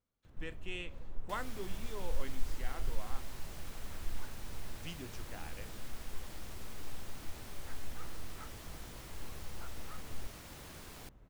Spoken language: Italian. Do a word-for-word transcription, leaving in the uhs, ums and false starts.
Perché quando io ho iniziato a videogiocare,